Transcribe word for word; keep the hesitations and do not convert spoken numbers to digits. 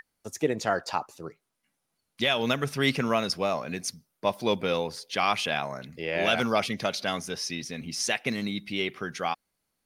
Let's get into our top three. Yeah, well, number three can run as well, and it's Buffalo Bills, Josh Allen. Yeah. eleven rushing touchdowns this season. He's second in E P A per drop.